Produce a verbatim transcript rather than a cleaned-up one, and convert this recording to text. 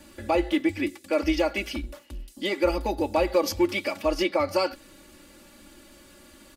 Bike की बिक्री कर दी जाती थी। ये ग्राहकों को बाइक और स्कूटी का फर्जी कागजात